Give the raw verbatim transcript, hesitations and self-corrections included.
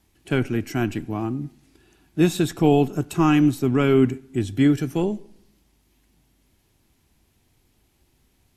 totally tragic one. This is called At Times the Road is Beautiful.